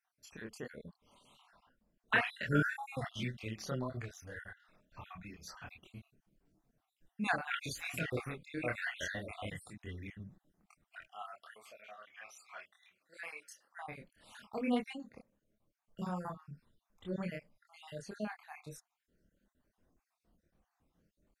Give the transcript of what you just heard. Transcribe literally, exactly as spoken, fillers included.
True, true. I heard you date someone because their hobby is hiking. No, I just think that they would do it. I think they do. Uh, girls that already has hiking. Right, right. I mean, I think, um, doing it, so that kind of just,